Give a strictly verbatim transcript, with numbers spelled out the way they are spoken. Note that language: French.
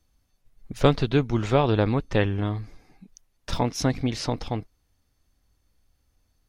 vingt-deux boulevard de la Motelle, trente-cinq mille cent trente